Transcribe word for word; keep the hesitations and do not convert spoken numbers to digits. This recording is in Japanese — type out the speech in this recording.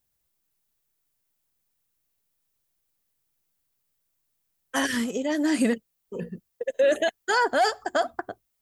あ、いらないです。